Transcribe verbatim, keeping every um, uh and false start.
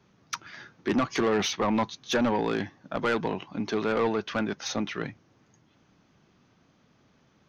Binoculars were not generally available until the early twentieth century.